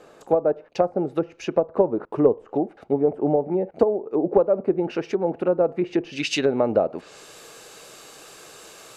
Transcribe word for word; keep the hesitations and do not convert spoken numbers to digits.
składać czasem z dość przypadkowych klocków, mówiąc umownie, tą układankę większościową, która da dwieście trzydzieści jeden mandatów.